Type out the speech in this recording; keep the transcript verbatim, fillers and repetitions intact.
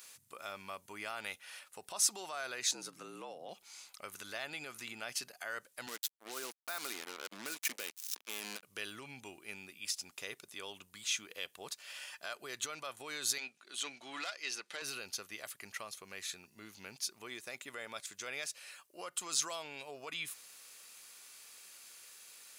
Mabuyane for possible violations of the law over the landing of the United Arab Emirates royal family at a military base in Belumbu in the Eastern Cape at the old Bishu airport. Uh, we are joined by Vuyo Zungula, is the president of the African Transformation Movement. Vuyo, thank you very much for joining us. What was wrong, or what do you